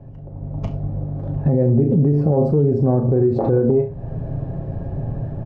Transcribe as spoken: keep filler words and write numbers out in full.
Again, th this also is not very sturdy.